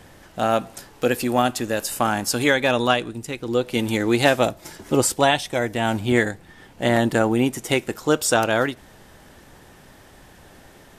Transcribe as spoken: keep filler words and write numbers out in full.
Uh, but if you want to, that's fine. So here I got a light. We can take a look in here. We have a little splash guard down here, and uh, we need to take the clips out. I already